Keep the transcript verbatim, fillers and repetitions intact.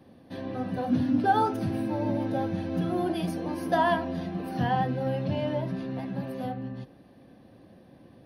Want dat klote gevoel dat toen is ontstaan, dat gaat nooit meer weg.